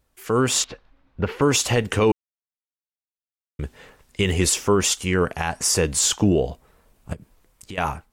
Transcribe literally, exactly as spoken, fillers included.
first the first head coach in his first year at said school. Uh, yeah,